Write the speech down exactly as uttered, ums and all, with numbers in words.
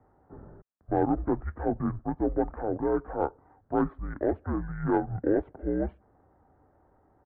มาเริ่มกันที่ข่าวเด่นประจำวันข่าวแรกค่ะไปรษณีย์ออสเตรเลียหรือออสโพสต์